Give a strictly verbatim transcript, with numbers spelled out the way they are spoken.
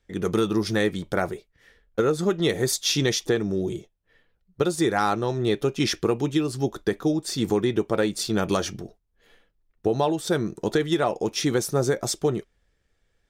k dobrodružné výpravy. Rozhodně hezčí než ten můj. Brzy ráno mě totiž probudil zvuk tekoucí vody dopadající na dlažbu. Pomalu jsem otevíral oči ve snaze aspoň